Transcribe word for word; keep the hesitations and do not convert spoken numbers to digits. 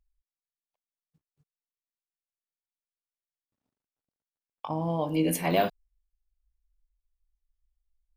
哦，你的材料